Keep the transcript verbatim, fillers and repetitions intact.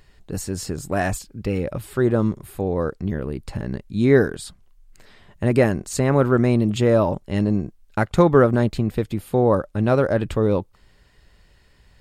This is his last day of freedom for nearly ten years. And again, Sam would remain in jail, and in October of nineteen fifty-four, another editorial